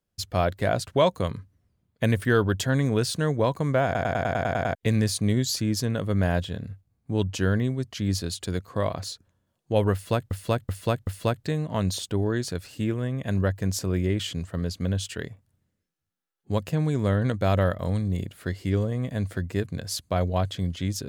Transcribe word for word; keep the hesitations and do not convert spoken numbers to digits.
this podcast, welcome. And if you're a returning listener, welcome back. In this new season of Imagine, we'll journey with Jesus to the cross while reflect, reflect, reflect, reflecting on stories of healing and reconciliation from his ministry. What can we learn about our own need for healing and forgiveness by watching Jesus